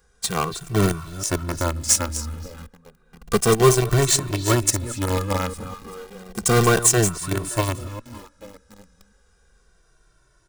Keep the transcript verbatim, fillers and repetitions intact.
child. No, said Madame Sassy. But I was impatiently waiting for your arrival, that I might send for your father.